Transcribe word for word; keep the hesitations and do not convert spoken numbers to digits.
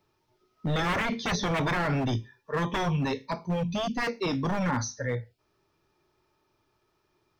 Le orecchie sono grandi, rotonde, appuntite e brunastre.